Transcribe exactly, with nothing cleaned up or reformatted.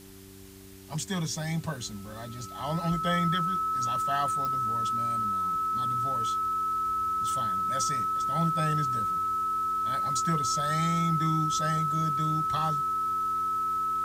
I'm still the same person, bro. I just, the only thing different is I filed for a divorce, man, and uh, my divorce is final. That's it. That's the only thing that's different. I, I'm still the same dude, same good dude, positive.